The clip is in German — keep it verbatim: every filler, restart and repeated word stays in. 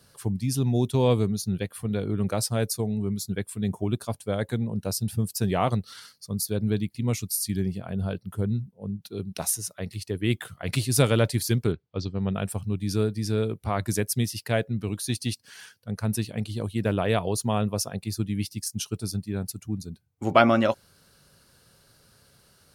vom Dieselmotor, wir müssen weg von der Öl- und Gasheizung, wir müssen weg von den Kohlekraftwerken und das in fünfzehn Jahren. Sonst werden wir die Klimaschutzziele nicht einhalten können und äh, das ist eigentlich der Weg. Eigentlich ist er relativ simpel. Also wenn man einfach nur diese, diese paar Gesetzmäßigkeiten berücksichtigt, dann kann sich eigentlich auch jeder Laie ausmalen, was eigentlich so die wichtigsten Schritte sind, die dann zu tun sind. Wobei man ja auch